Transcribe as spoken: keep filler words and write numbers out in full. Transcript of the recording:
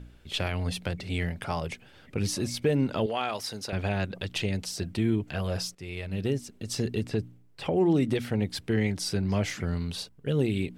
I only spent a year in college, but it's it's been a while since I've had a chance to do L S D, and it is it's a it's a totally different experience than mushrooms. Really,